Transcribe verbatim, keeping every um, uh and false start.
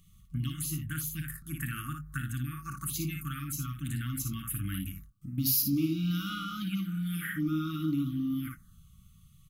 दो से दस तक की तिलावत, तर्जुमा और तफसीर कुरान सलातो जनान समाअत फरमाएंगे। बिस्मिल्लाहिर्रहमानिर्रहीम।